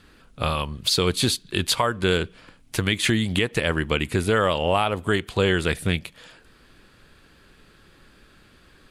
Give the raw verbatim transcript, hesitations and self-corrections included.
Um, so it's just it's hard to to make sure you can get to everybody because there are a lot of great players, I think.